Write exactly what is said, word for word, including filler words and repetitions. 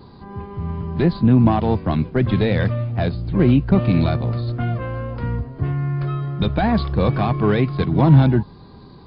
This new model from Frigidaire has three cooking levels. The fast cook operates at one hundred